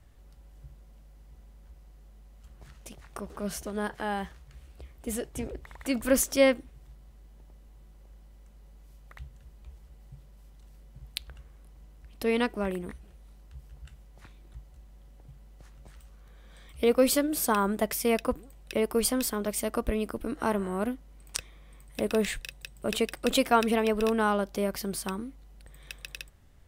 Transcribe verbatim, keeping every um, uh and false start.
Ty kokos, to na E. Ty, ty, ty prostě... To jinak valí, no. Jelikož jsem sám, tak si jako... Jelikož jsem sám, tak si jako první koupím armor. Jelikož oček, očekávám, že na mě budou nálety, jak jsem sám.